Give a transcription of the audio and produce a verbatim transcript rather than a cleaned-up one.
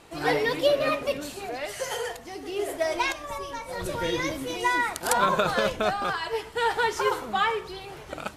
I'm looking at the Juggy's daddy. Oh my god! She's biting.